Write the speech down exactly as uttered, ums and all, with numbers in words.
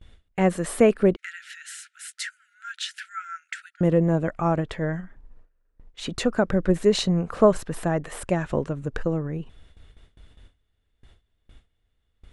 as a sacred edifice was too much thronged to admit another auditor. She took up her position close beside the scaffold of the pillory.